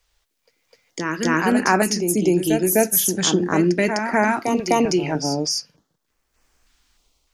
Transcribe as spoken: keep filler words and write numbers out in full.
Darin, Darin arbeitet sie den Gegensatz zwischen Ambedkar und Gandhi heraus.